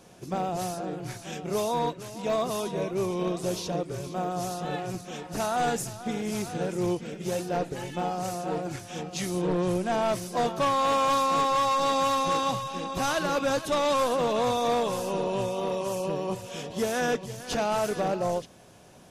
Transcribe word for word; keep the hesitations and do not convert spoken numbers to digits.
من رویای روز و شب من، تسبیح روی لب من، جونم آقا طلب تو، یک کربلا